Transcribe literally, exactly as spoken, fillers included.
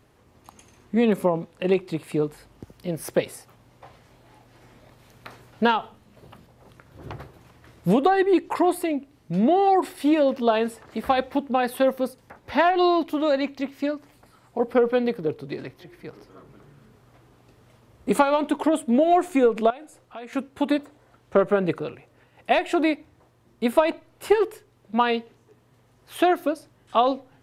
uniform electric field in space. Now, would I be crossing more field lines if I put my surface parallel to the electric field or perpendicular to the electric field? If I want to cross more field lines, I should put it perpendicularly. Actually, if I tilt my surface, I'll